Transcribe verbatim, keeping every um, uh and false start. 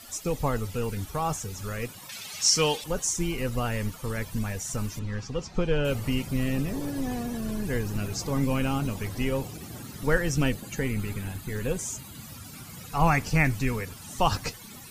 still part of the building process, right? So let's see if I am correct in my assumption here. So let's put a beacon. Eh, there's another storm going on, no big deal. Where is my trading beacon at? Here it is. Oh, I can't do it. Fuck.